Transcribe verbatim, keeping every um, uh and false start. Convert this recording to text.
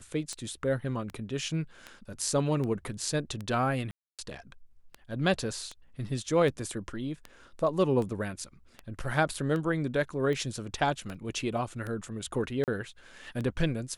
fates to spare him on condition that someone would consent to die in his stead. Admetus, in his joy at this reprieve, thought little of the ransom, and perhaps remembering the declarations of attachment which he had often heard from his courtiers and dependents,